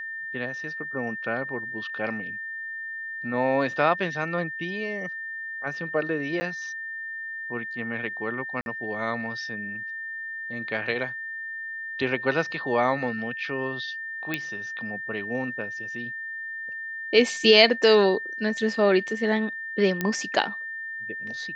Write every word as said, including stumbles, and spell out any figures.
Gracias por preguntar, por buscarme. No, estaba pensando en ti eh, hace un par de días, porque me recuerdo cuando jugábamos en, en carrera. ¿Te recuerdas que jugábamos muchos quizzes, como preguntas y así, Es cierto, nuestros favoritos eran de música. de música?